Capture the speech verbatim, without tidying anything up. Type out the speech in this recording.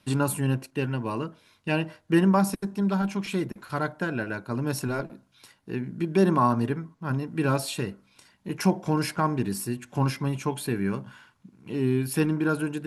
nasıl yönettiklerine bağlı. Yani benim bahsettiğim daha çok şeydi, karakterle alakalı. Mesela e, bir- benim amirim hani biraz şey, e, çok konuşkan birisi, konuşmayı çok seviyor. E, senin biraz önce